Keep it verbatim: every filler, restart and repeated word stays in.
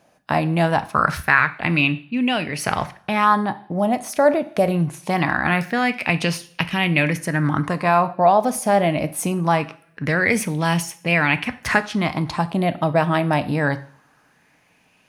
I know that for a fact. I mean, you know yourself. And when it started getting thinner, and I feel like I just, I kind of noticed it a month ago, where all of a sudden it seemed like there is less there. And I kept touching it and tucking it behind my ear.